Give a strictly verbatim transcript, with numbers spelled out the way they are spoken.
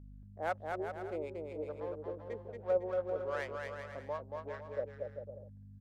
Absolute King is among the consistent level of rank among their sectors.